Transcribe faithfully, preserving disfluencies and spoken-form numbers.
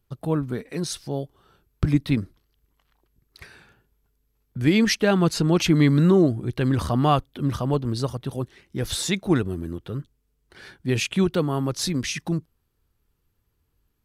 הכל ואין ספור פליטים. ואם שתי המעצמות שמימנו את המלחמות, המלחמות במזרח התיכון יפסיקו לממן אותן, וישקיעו את המאמצים שיקום